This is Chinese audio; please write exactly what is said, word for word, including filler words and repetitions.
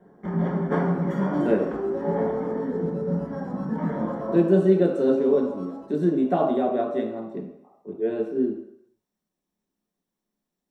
对，所以这是一个哲学问题，就是你到底要不要健康检查？我觉得是